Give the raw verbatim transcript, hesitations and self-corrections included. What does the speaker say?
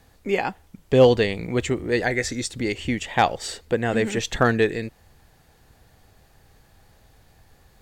yeah building, which I guess it used to be a huge house, but now mm-hmm. they've just turned it into